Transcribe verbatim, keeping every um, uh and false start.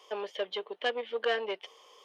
Namusabye kutabivuga ndetse